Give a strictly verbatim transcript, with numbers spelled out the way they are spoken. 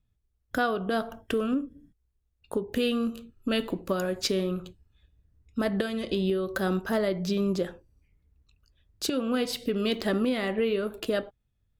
ka odok tung kuping me kupoto ceng ma donyo i yo Kampala-Jinja, ci ungwec pi mita mia aryo ki apar